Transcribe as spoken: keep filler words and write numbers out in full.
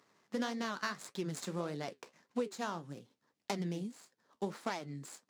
Then I now ask you, Mister Roylake, which are we? Enemies or friends?